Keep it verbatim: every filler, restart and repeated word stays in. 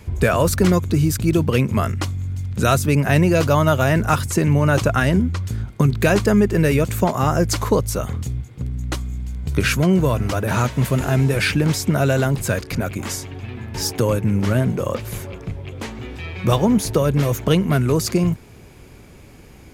Der Ausgenockte hieß Guido Brinkmann, saß wegen einiger Gaunereien achtzehn Monate ein und galt damit in der J V A als Kurzer. Geschwungen worden war der Haken von einem der schlimmsten aller Langzeitknackis, Stoyden Randolph. Warum Stoyden auf Brinkmann losging?